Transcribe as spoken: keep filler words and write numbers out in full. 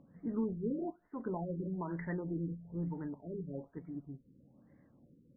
Die Illusion zu glauben, man könne den Bestrebungen Einhalt gebieten.